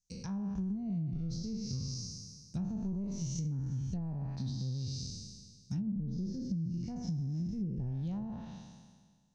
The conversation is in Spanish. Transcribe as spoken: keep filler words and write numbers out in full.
al tener un proceso, vas a poder sistematizar a tus bebés. ¿Vale? Un proceso significa simplemente detallar